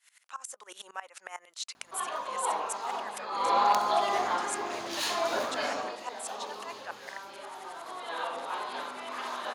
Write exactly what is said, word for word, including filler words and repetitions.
Possibly he might have managed to conceal his sins better from his wife Lena and decided that the mother jar would have had such an effect on her.